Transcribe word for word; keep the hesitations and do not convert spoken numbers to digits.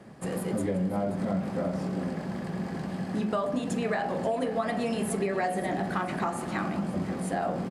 It's, Again, not as Contra Costa. You both need to be, re only one of you needs to be a resident of Contra Costa County. Okay. So.